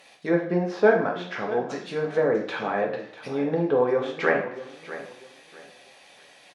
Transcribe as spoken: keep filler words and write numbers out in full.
You have been so much trouble that you are very tired, and you need all your strength.